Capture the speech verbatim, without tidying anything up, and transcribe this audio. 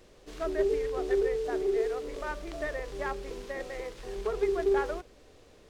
Con decir voces presta dinero sin más interés que a fin de mes. Por mi cuenta